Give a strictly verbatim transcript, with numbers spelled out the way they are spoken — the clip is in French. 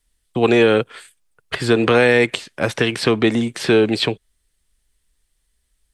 Tourné euh, Prison Break, Astérix et Obélix, euh, Mission